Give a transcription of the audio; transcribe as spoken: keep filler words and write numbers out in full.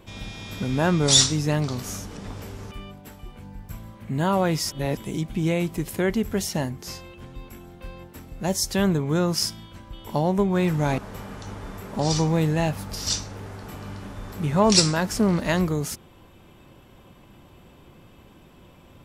Remember these angles. Now I set the E P A to thirty percent. Let's turn the wheels all the way right, all the way left. Behold the maximum angles.